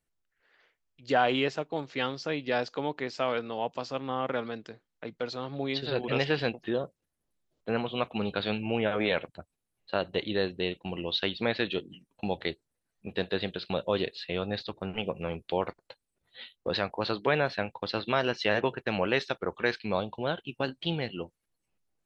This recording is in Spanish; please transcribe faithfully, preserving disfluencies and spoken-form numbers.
Ya hay esa confianza y ya es como que, sabes, no va a pasar nada realmente. Hay personas muy Sí, o sea, en inseguras. ese sentido tenemos una comunicación muy abierta. O sea, de- y desde como los seis meses yo como que intenté siempre es como, oye, sé honesto conmigo, no importa. O sean cosas buenas, sean cosas malas, si hay algo que te molesta, pero crees que me va a incomodar, igual dímelo.